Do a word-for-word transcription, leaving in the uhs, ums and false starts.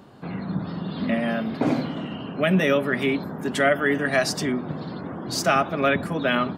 And when they overheat, the driver either has to stop and let it cool down,